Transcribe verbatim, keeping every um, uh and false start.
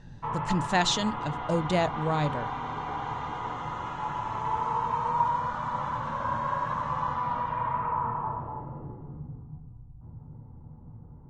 The Confession of Odette Ryder.